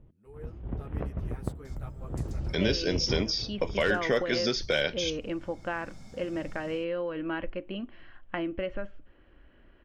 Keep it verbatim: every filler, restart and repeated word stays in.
In this instance, a fire truck is dispatched. Eh, enfocar el mercadeo o el marketing a empresas